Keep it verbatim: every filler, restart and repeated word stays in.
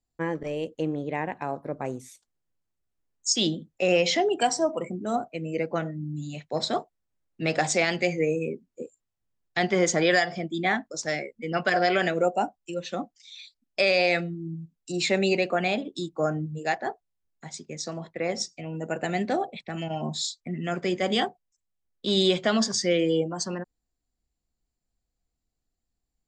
de emigrar a otro país? Sí, eh, yo en mi caso, por ejemplo, emigré con mi esposo. Me casé antes de, de- antes de salir de Argentina, o sea, de, de no perderlo en Europa, digo yo. Eh, y yo emigré con él y con mi gata, así que somos tres en un departamento. Estamos en el norte de Italia y estamos hace más o menos